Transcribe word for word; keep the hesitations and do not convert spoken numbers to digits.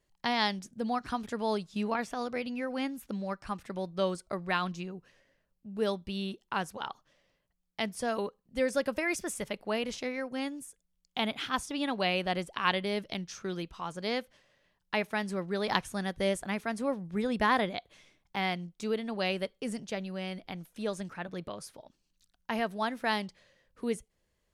And the more comfortable you are celebrating your wins, the more comfortable those around you will be as well. And so there's like a very specific way to share your wins, and it has to be in a way that is additive and truly positive. I have friends who are really excellent at this, and I have friends who are really bad at it and do it in a way that isn't genuine and feels incredibly boastful. I have one friend who is